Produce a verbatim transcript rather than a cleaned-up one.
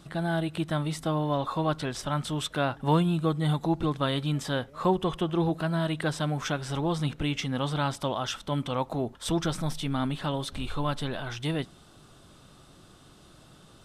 Kanáriky tam vystavoval chovateľ z Francúzska. Vojník od neho kúpil dva jedince. Chov tohto druhu kanárika sa mu však z rôznych príčin rozrástol až v tomto roku. V súčasnosti má michalovský chovateľ až deväť